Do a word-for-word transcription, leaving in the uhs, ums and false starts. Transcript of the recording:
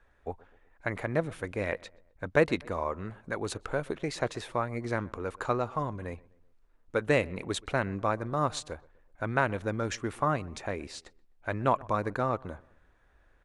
and can never forget a bedded garden that was a perfectly satisfying example of colour harmony. But then it was planned by the master, a man of the most refined taste, and not by the gardener.